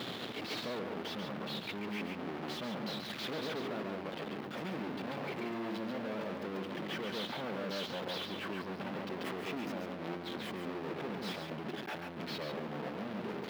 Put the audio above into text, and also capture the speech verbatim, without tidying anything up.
So, some streaming equals songs. So let's talk about our budget. Clearly, Talk is another of those picturesque paradise spots which was inhabited for a few thousand years before Europeans founded and settled around it.